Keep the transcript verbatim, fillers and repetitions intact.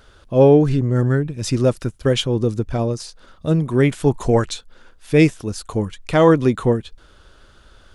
"Oh," he murmured as he left the threshold of the palace, "ungrateful court! Faithless court! Cowardly court!